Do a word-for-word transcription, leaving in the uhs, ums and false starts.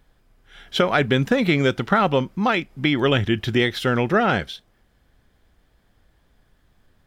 So I'd been thinking that the problem might be related to the external drives.